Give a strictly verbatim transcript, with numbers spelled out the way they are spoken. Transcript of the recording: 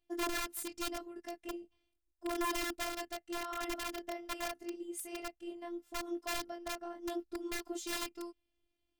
ಸಿಟಿನ ಹುಡ್ಕಕ್ಕೆ ಕೋಲಾರ ಪರ್ವತಕ್ಕೆ ಆಳವಾದ ದಂಡಯಾತ್ರೆಯಲ್ಲಿ ಸೇರಕ್ಕೆ ನಂಗ್ ಫೋನ್ ಕಾಲ್ ಬಂದಾಗ ನಂಗ್ ತುಂಬಾ ಖುಷಿ ಆಯ್ತು.